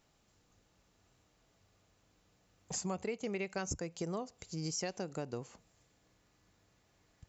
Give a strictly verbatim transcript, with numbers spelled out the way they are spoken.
смотреть американское кино пятидесятых годов